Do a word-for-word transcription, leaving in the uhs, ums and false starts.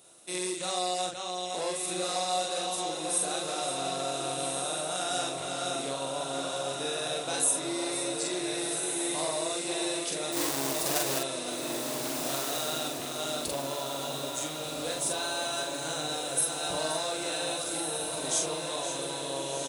افتادتون سبب یاد بسیجی های کبوترم تا جون به تن هست پای خون شما